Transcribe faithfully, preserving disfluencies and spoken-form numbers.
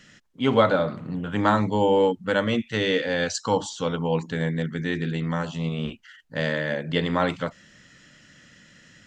Io guarda, rimango veramente eh, scosso alle volte nel, nel vedere delle immagini eh, di animali trattati